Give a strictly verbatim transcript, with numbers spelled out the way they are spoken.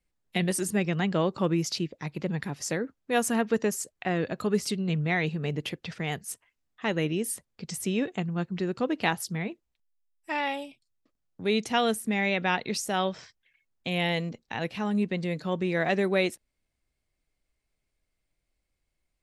And Missus Megan Lengel, Kolbe's chief academic officer. We also have with us a, a Kolbe student named Mary who made the trip to France. Hi, ladies. Good to see you, and welcome to the KolbeCast, Mary. Hi. Will you tell us, Mary, about yourself and like how long you've been doing Kolbe or other ways?